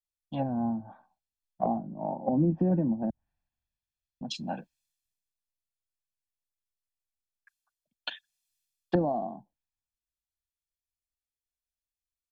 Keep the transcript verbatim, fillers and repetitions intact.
いやー、あの、お水よりも早く気持ちになる。では、